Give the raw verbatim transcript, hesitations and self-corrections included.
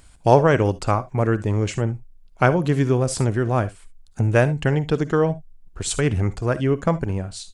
"All right, old top," muttered the Englishman. "I will give you the lesson of your life," and then, turning to the girl, "persuade him to let you accompany us."